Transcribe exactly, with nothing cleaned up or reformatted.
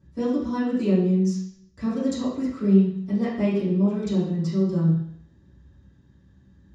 Fill the pie with the onions, cover the top with cream and let bake in a moderate oven until done.